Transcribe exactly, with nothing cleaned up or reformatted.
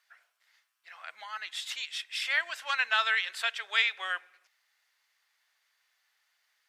you know, admonish, teach, share with one another in such a way where